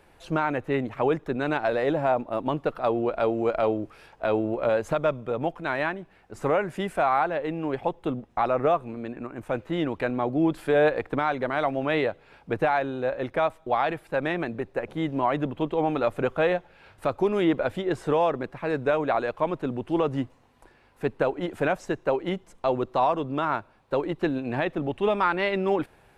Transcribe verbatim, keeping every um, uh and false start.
معنى تاني حاولت ان انا الاقي لها منطق او او او او سبب مقنع. يعني اصرار الفيفا على انه يحط على الرغم من انه انفانتينو كان موجود في اجتماع الجمعيه العموميه بتاع الكاف وعارف تماما بالتاكيد مواعيد بطوله الامم الافريقيه، فكونه يبقى في اصرار من الاتحاد الدولي على اقامه البطوله دي في التوقيت في نفس التوقيت او بالتعارض مع توقيت نهايه البطوله، معناه انه